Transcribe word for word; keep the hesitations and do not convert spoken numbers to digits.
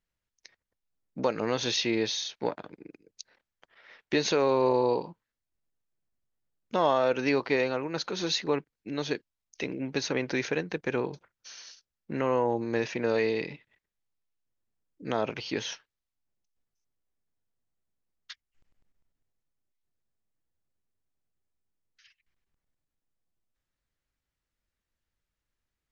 Bueno, no sé si es... Bueno, pienso... No, a ver, digo que en algunas cosas igual, no sé, tengo un pensamiento diferente, pero no me defino de nada religioso.